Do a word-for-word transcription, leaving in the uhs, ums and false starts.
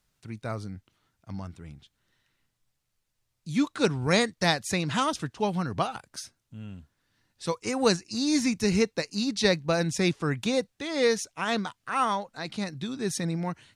three thousand a month range. You could rent that same house for twelve hundred bucks. Mm. So it was easy to hit the eject button, say, forget this, I'm out, I can't do this anymore.